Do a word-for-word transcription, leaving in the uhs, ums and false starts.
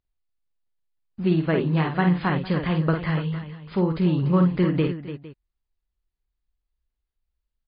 Vì vậy nhà văn phải trở thành bậc thầy, phù thủy ngôn từ địch.